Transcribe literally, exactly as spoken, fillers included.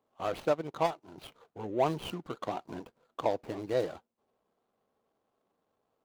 Our seven continents were one supercontinent called Pangaea.